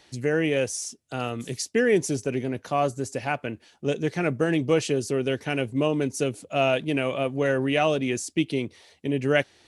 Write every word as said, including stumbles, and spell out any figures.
various um, experiences that are going to cause this to happen. They're kind of burning bushes, or they're kind of moments of, uh, you know, uh, where reality is speaking in a direct